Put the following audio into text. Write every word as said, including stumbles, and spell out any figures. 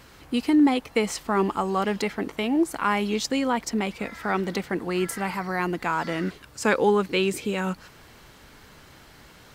You can make this from a lot of different things. I usually like to make it from the different weeds that I have around the garden. So all of these here